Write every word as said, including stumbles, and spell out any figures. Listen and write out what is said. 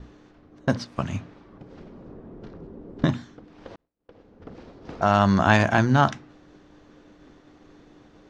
That's funny. um, I, I'm not...